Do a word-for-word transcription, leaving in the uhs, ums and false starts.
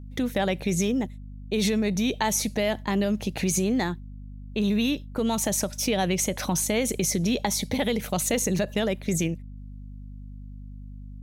tout faire la cuisine. Et je me dis, ah super, un homme qui cuisine. Et lui commence à sortir avec cette Française et se dit, ah super, elle est française, elle va faire la cuisine.